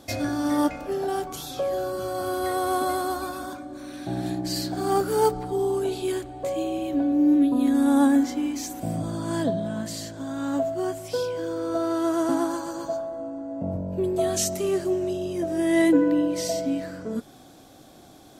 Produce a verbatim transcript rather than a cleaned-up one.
Τα πλατιά σ' αγαπώ γιατί μου μοιάζεις θάλασσα βαθιά. Μια στιγμή δεν ήσυχα.